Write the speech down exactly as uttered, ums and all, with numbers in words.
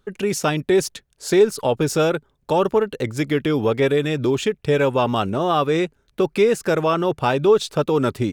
Laboratory scientist, cells officer, corporate executive વગેરેને દોષિત ઠેરવવામાં ન આવે, તો કેસ કરવાનો ફાયદો જ થતો નથી.